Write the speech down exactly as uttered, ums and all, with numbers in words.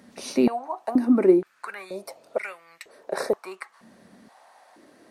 Lliw yng Nghymru gwneud rownd ychydig.